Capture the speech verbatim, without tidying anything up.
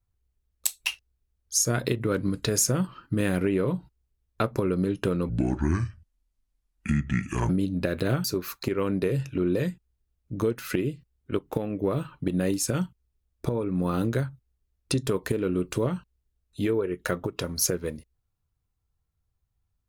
Sir Edward Mutesa me aryo, Apollo Milton Obote, Idi Amin Dada, Yusuf Kironde Lule, Godfrey Lukongwa Binaisa, Paul Mwanga, Tito Okello Lutwa, Yoweri Kaguta Museveni.